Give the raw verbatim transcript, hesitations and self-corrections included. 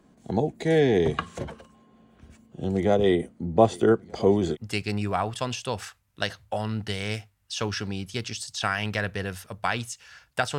I'm okay. And we got a Buster Posey. Digging you out on stuff, like on their social media, just to try and get a bit of a bite. That's what